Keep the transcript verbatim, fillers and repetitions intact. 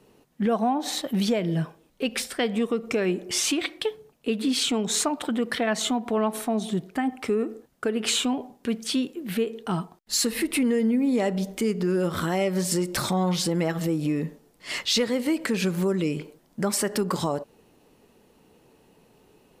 Laurence Vielle. Extrait du recueil Cirque, édition Centre de création pour l'enfance de Tinqueux, collection Petit V A. Ce fut une nuit habitée de rêves étranges et merveilleux. J'ai rêvé que je volais dans cette grotte.